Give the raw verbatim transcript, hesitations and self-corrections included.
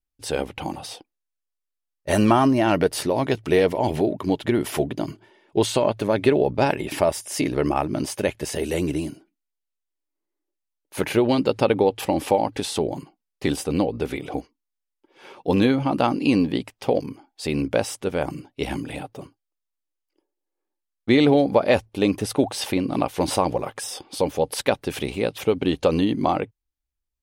övertalas. En man i arbetslaget blev avog mot gruvfogden och sa att det var gråberg fast silvermalmen sträckte sig längre in. Förtroendet hade gått från far till son tills det nådde Vilho. Och nu hade han invigt Tom, sin bäste vän, i hemligheten. Vilho var ättling till skogsfinnarna från Savolax som fått skattefrihet för att bryta ny mark